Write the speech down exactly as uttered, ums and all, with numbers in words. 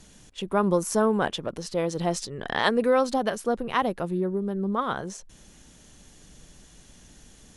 She grumbled so much about the stairs at Heston, and the girls had that sloping attic over your room and Mama's.